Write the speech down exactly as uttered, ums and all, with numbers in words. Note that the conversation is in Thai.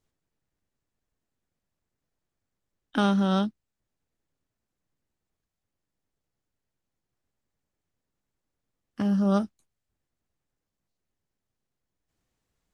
อ่าฮะอ่าฮะ